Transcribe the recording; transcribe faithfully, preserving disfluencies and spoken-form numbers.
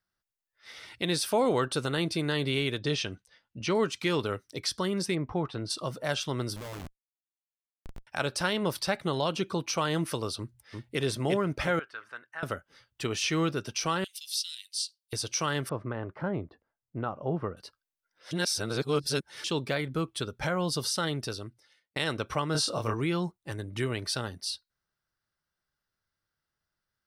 In his foreword to the nineteen ninety-eight edition, George Gilder explains the importance of Eshelman's volume. At a time of technological triumphalism, it is more imperative than ever to assure that the triumph of science is a triumph of mankind, not over it. And a special guidebook to the perils of scientism and the promise of a real and enduring science.